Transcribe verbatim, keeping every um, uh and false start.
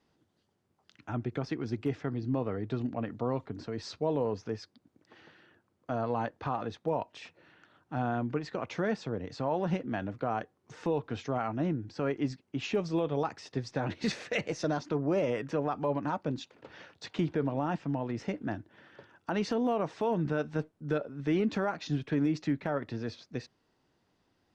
And because it was a gift from his mother, he doesn't want it broken, so he swallows this uh, like part of this watch. Um, but it's got a tracer in it, so all the hitmen have got focused right on him. So he's, he shoves a load of laxatives down his face and has to wait until that moment happens to keep him alive from all these hitmen. And it's a lot of fun. The the the, the interactions between these two characters, this this